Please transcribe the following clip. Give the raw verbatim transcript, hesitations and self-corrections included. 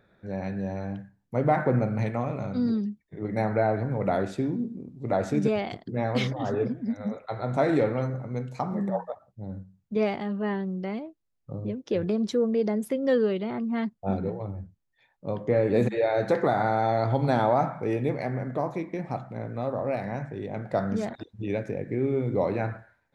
Nhà nhà mấy bác bên mình hay nói là Ừ. Việt Nam ra giống như đại sứ, đại sứ tình Dạ. Việt Nam ở nước ngoài vậy đó. Ờ, anh anh thấy giờ nó anh nên thấm cái câu Ừ. đó. Ờ, Dạ vâng đấy, giống kiểu ok. đem chuông đi đánh xứ người đấy anh ha. À, đúng rồi. Ok, vậy thì à, chắc là hôm nào á thì nếu em em có cái kế hoạch à, nó rõ ràng á thì em cần Dạ. gì đó thì cứ gọi cho anh.